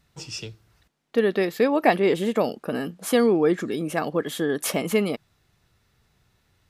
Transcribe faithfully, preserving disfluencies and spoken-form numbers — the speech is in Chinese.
体性。对对对，所以我感觉也是这种可能先入为主的印象，或者是前些年